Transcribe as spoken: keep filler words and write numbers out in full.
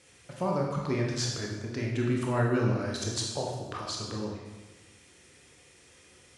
I thought I quickly anticipated the danger before I realized its awful possibility.